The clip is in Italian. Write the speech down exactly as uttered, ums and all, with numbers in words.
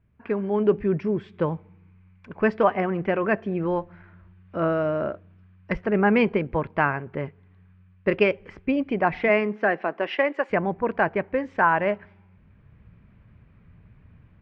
Che un mondo più giusto? Questo è un interrogativo eh, estremamente importante, perché spinti da scienza e fantascienza siamo portati a pensare